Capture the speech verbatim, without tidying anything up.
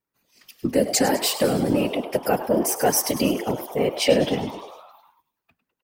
The judge terminated the couple's custody of their children.